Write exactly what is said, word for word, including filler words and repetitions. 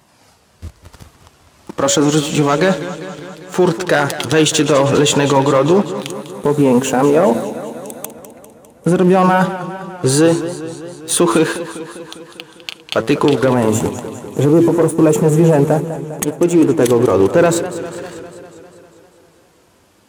Proszę zwrócić uwagę, furtka, wejście do leśnego ogrodu, powiększam ją, zrobiona z suchych patyków gałęzi, żeby po prostu leśne zwierzęta nie wchodziły do tego ogrodu. Teraz